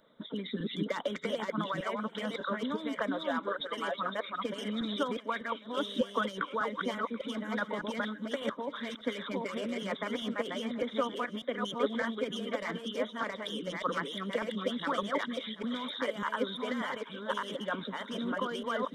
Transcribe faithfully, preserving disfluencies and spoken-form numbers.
le solicita el teléfono o algo que nosotros nunca nos llevamos los teléfonos, que tienen un software eh, con el cual se hace siempre una copia en un espejo, se les entrega inmediatamente y este software permite una serie de garantías para que la información que aquí se encuentra no sea adulterada. Eh, digamos, tiene un código